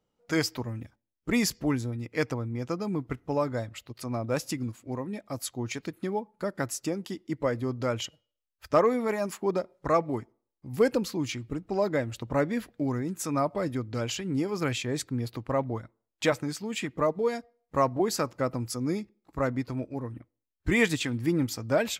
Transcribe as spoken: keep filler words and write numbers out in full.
Тест уровня. При использовании этого метода мы предполагаем, что цена, достигнув уровня, отскочит от него, как от стенки, и пойдет дальше. Второй вариант входа – пробой. В этом случае предполагаем, что пробив уровень, цена пойдет дальше, не возвращаясь к месту пробоя. Частный случай пробоя – пробой с откатом цены к пробитому уровню. Прежде чем двинемся дальше,